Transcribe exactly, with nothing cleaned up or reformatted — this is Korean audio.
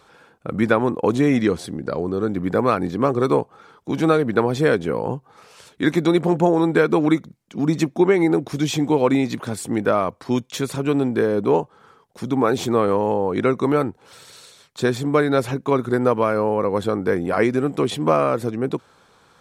미담은 어제의 일이었습니다. 오늘은 이제 미담은 아니지만 그래도 꾸준하게 미담하셔야죠. 이렇게 눈이 펑펑 오는데도 우리 우리 집 꼬맹이는 구두 신고 어린이집 갔습니다. 부츠 사줬는데도 구두만 신어요. 이럴 거면 제 신발이나 살 걸 그랬나 봐요. 라고 하셨는데 이 아이들은 또 신발 사주면 또